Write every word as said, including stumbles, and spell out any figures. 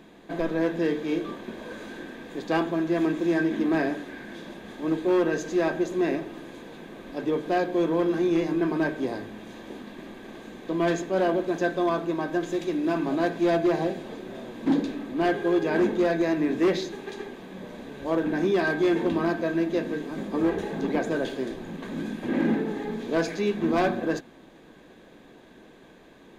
कर रहे थे कि स्टाम्प पंजीयन मंत्री यानी कि मैं उनको रजिस्ट्री ऑफिस में अधिवक्ता का कोई रोल नहीं है, हमने मना किया है। तो मैं इस पर अवगत करना चाहता हूँ आपके माध्यम से कि न मना किया गया है, न कोई जारी किया गया निर्देश, और नहीं आगे उनको मना करने की हम लोग जिज्ञासा रखते हैं। राष्ट्रीय विभाग